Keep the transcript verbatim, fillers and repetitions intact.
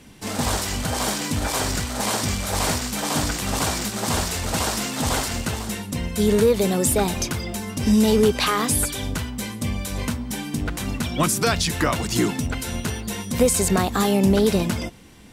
We live in Ozette. May we pass? What's that you got with you? This is my Iron Maiden.